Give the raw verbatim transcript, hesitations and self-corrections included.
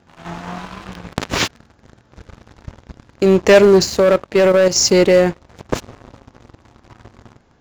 интерны сорок первая серия